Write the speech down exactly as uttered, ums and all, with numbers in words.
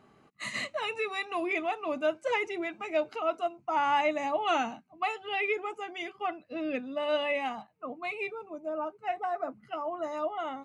ทั้งชีวิตหนูคิดว่าหนูจะใช้ชีวิตไปกับเขาจนตายแล้วอะ ไม่เคยคิดว่าจะมีคนอื่นเลยอะ หนูไม่คิดว่าหนูจะรักใครได้แบบเขาแล้วอะ